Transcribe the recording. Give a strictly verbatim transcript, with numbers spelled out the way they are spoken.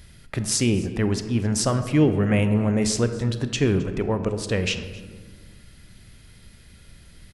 Could see that there was even some fuel remaining when they slipped into the tube at the orbital station.